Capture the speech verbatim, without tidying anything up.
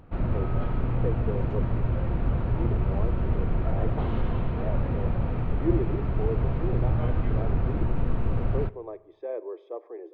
The beauty of these boards is really not actually that deep. The first one, like you said, where suffering is